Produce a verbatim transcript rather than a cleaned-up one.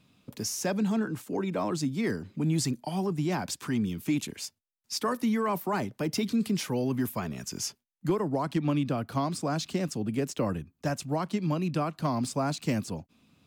up to seven hundred forty dollars a year when using all of the app's premium features. Start the year off right by taking control of your finances. Go to rocketmoney.com slash cancel to get started. That's rocketmoney.com slash cancel.